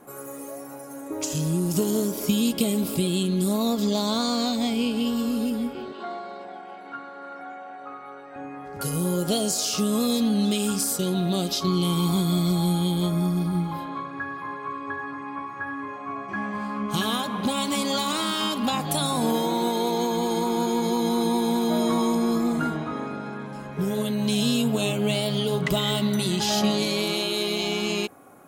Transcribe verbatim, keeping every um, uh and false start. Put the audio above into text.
Through the thick and thin of life, God has shown me so much love. Money where lo ba mi ṣe.